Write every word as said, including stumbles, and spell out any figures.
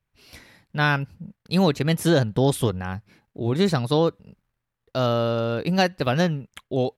那因为我前面吃了很多笋啊，我就想说，呃，应该反正我